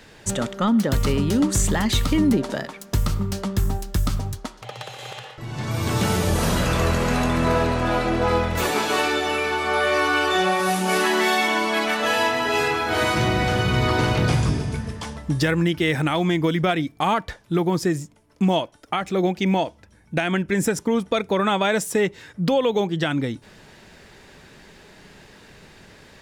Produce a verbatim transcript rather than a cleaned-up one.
dot com dot a u slash hindi पर। Germany के हनाऊ में गोलीबारी, आठ लोगों से मौत आठ लोगों की मौत। डायमंड प्रिंसेस क्रूज पर कोरोना वायरस से दो लोगों की जान गई।